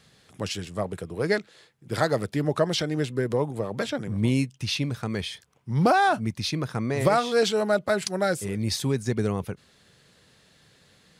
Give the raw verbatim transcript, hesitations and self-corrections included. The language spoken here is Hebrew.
כמו שיש ור בכדורגל. דרך אגב, הטימו, כמה שנים יש באורוגוואי? כבר הרבה שנים. מ-תשעים וחמש. מה? מ-תשעים וחמש. ור יש מ-אלפיים שמונה עשרה. ניסו את זה בדרום אפריקה.